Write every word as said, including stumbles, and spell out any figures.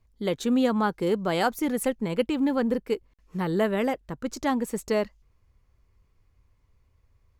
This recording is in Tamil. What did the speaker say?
லட்சுமி அம்மாக்கு பயாப்சி ரிசல்ட் நெகட்டிவ்னு வந்திருக்கு. நல்ல வேளை தப்பிச்சுட்டாங்க சிஸ்டர்.